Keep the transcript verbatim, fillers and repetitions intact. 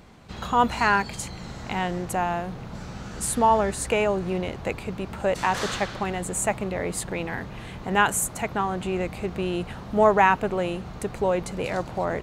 compact and uh, smaller scale unit that could be put at the checkpoint as a secondary screener. And that's technology that could be more rapidly deployed to the airport.